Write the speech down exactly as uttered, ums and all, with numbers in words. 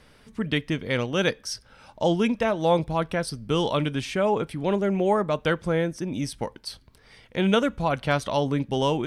predictive analytics. I'll link that long podcast with Bill under the show if you want to learn more about their plans in esports. And another podcast I'll link below